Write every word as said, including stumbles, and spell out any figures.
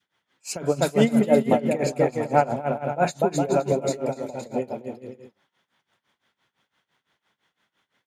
Segons fill del marquès de Vergara, va estudiar a la Universitat de Toledo.